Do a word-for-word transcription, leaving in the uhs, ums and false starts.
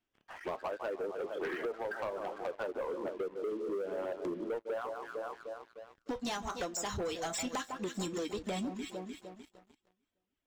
mà phải thay đổi thực sự chứ không không phải thay đổi là trên cái điểm tố cáo. Một nhà hoạt động xã hội ở phía Bắc được nhiều người biết đến.